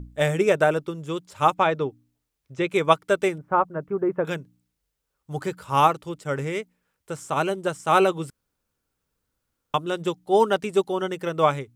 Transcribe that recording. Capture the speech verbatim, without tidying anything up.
अहिड़ी अदालतुनि जो छा फ़ाइदो जेके वक़्त ते इंसाफ़ नथियूं ॾेई सघनि। मूंखे ख़ार थो चढ़े त सालनि जा साल गुज़िरी मामलनि जो को नतीजो कोन निकिरंदो आहे।